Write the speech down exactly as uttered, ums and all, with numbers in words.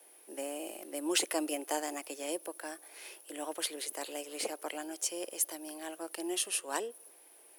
de, de música ambientada en aquella época, y luego pues el visitar la iglesia por la noche es también algo que no es usual.